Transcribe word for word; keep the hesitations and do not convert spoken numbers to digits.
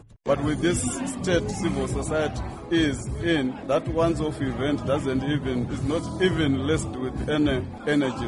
But with this state civil society is in, that once-off event doesn't even, is not even laced with any energy.